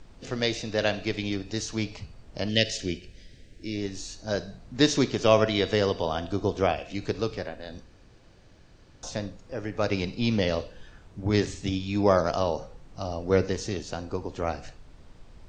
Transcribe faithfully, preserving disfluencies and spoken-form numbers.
information that I'm giving you this week and next week is, uh, this week is already available on Google Drive. You could look at it and send everybody an email with the U R L uh, where this is on Google Drive.